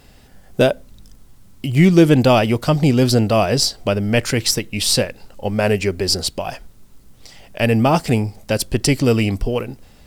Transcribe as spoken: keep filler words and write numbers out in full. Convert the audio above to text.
that you live and die, your company lives and dies by the metrics that you set or manage your business by. And in marketing, that's particularly important